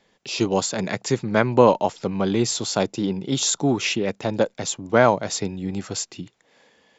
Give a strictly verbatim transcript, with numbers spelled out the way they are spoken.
She was an active member of the Malay Society in each school she attended as well as in university.